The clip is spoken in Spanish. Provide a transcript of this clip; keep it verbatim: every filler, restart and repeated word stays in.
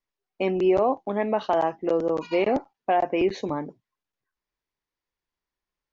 Envió una embajada a Clodoveo para pedir su mano.